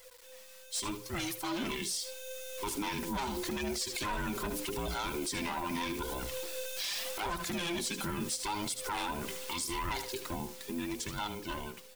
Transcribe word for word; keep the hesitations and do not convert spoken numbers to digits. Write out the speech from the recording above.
So three families of men welcoming, secure and comfortable homes in our neighbourhood. Our community group stands proud as their ethical community landlord.